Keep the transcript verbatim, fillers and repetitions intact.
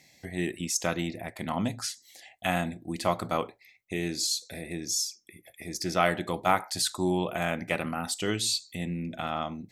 He, he studied economics, and we talk about his his his desire to go back to school and get a master's in um,